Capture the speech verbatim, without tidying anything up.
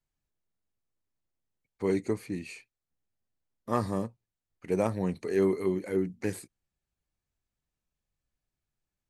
Foi o que eu fiz. Aham. Podia dar ruim. Eu, eu, eu, perce-